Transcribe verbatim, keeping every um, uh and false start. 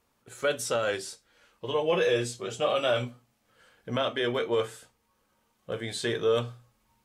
thread size. I don't know what it is, but it's not an M. It might be a Whitworth. I don't know if you can see it though.